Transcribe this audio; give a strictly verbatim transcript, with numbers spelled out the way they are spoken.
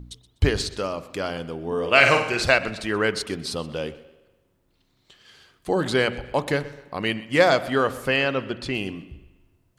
pissed off guy in the world. I hope this happens to your Redskins someday. For example, okay, I mean, yeah, if you're a fan of the team